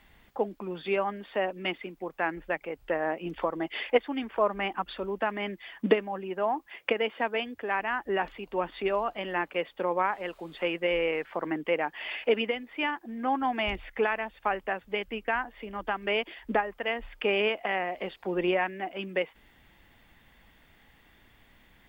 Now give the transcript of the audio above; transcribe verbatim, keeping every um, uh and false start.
conclusions més importants d'aquest informe. És un informe absolutament demolidor que deixa ben clara la situació en la que es troba el Consell de Formentera. Evidència no només clares faltes d'ètica, sinó també d'altres que eh, es podrien investigar.